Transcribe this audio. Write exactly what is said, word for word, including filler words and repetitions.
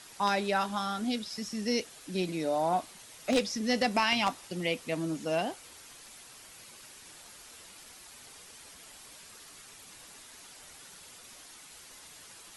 Ayyahan hepsi size geliyor. Hepsinde de ben yaptım reklamınızı.